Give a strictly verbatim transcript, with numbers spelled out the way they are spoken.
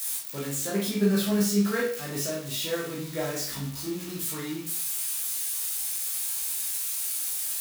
But instead of keeping this one a secret, I decided to share it with you guys completely free.